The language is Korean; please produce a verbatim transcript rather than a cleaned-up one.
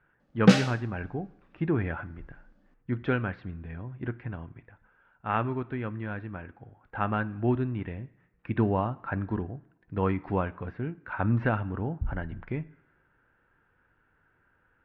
염려하지 말고 기도해야 합니다. 육 절 말씀인데요. 이렇게 나옵니다. 아무것도 염려하지 말고 다만 모든 일에 기도와 간구로 너희 구할 것을 감사함으로 하나님께